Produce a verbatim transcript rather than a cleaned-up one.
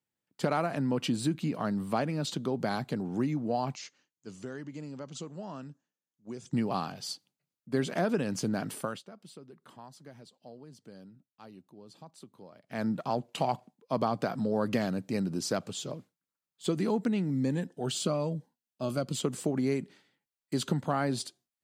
Terada and Mochizuki are inviting us to go back and rewatch the very beginning of episode one with new eyes. There's evidence in that first episode that Kasuga has always been Ayukawa's Hatsukoi, and I'll talk about that more again at the end of this episode. So the opening minute or so of episode forty-eight is comprised